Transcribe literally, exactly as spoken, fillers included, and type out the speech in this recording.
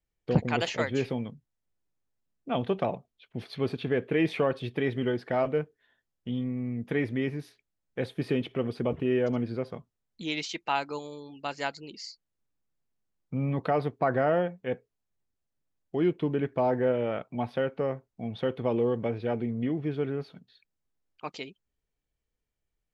Então, como cada você, short. Às vezes são... Não, total. Tipo, se você tiver três shorts de três milhões cada, em três meses é suficiente para você bater a monetização. E eles te pagam baseado nisso? No caso, pagar, é... o YouTube ele paga uma certa, um certo valor baseado em mil visualizações. Ok.